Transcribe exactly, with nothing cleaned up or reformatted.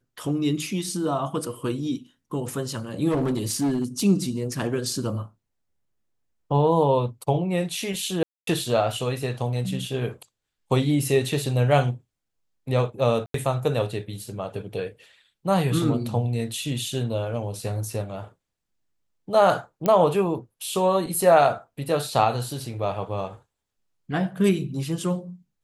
童年趣事啊，或者回忆跟我分享呢？因为我们也是近几年才认识的嘛。哦，童年趣事，确实啊，说一些童年趣事，回忆一些，确实能让了呃对方更了解彼此嘛，对不对？那有什么童嗯，年趣事呢？让我想想啊，那那我就说一下比较傻的事情吧，好不好？来，可以，你先说。